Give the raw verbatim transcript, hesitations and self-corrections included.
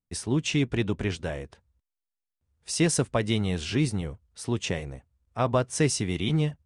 и случаи предупреждает. Все совпадения с жизнью случайны. Об отце Северине